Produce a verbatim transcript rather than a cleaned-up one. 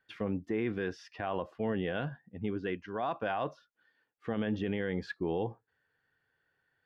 from Davis, California, and he was a dropout from engineering school.